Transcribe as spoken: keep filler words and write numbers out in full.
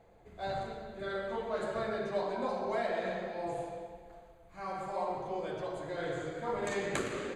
And you know, club players playing their drop, they're not aware of how far the core their drops are going. So they're coming in.